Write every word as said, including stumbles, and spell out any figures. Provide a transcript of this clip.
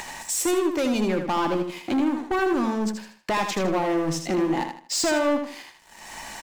Same thing in your body, and your hormones, that's your wireless internet. So